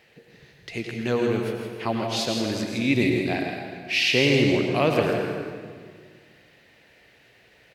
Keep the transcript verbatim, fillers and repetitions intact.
Take note of how much someone is eating, that shame or other.